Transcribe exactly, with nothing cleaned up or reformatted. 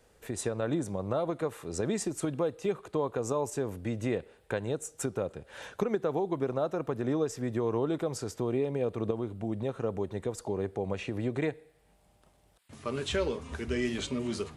профессионализма, навыков зависит судьба тех, кто оказался в беде. Конец цитаты. Кроме того, губернатор поделилась видеороликом с историями о трудовых буднях работников скорой помощи в Югре. Поначалу, когда едешь на вызов